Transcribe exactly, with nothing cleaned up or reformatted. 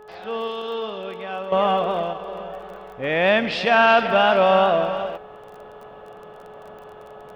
امشب برا